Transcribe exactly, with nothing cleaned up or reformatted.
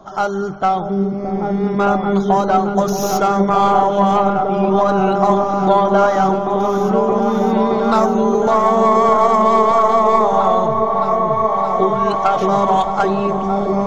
سألتهم من خلق السماوات والأرض ليقولن الله قل أفرأيتم